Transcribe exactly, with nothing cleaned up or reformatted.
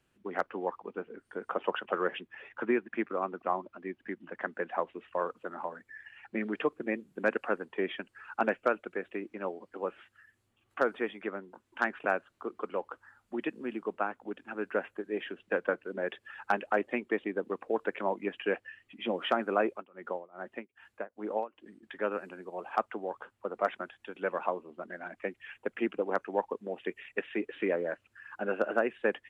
we have to work with the, the Construction Federation, because these are the people on the ground and these are the people that can build houses for us in a hurry. I mean, we took them in, they made a presentation, and I felt that basically, you know, it was presentation given, thanks lads, good, good luck. We didn't really go back, we didn't have to address the issues that, that they made. And I think basically the report that came out yesterday, you know, shines a light on Donegal. And I think that we all together in Donegal have to work for the betterment to deliver houses. I mean, I think the people that we have to work with mostly is C- CIF. And as, as I said,